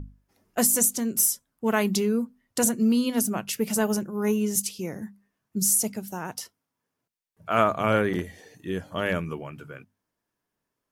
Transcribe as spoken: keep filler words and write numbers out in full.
assistance, what I do, doesn't mean as much because I wasn't raised here. I'm sick of that. Uh, I, yeah, I am the one to vent.